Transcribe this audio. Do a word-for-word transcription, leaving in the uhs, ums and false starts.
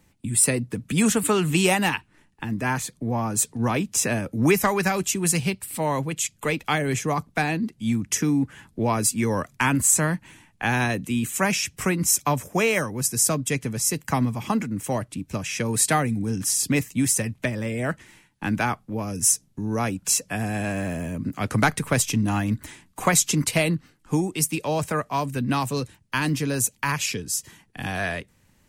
You said The Beautiful Vienna, and that was right. Uh, With or Without You was a hit for which great Irish rock band? U two was your answer. Uh, the Fresh Prince of Where was the subject of a sitcom of one hundred forty plus shows starring Will Smith. You said Bel Air, and that was right. Um, I'll come back to question nine. Question ten, who is the author of the novel Angela's Ashes? Uh,